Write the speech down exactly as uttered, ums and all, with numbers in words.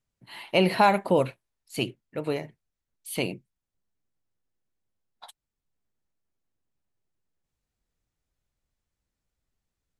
El hardcore, sí, lo voy a... Sí.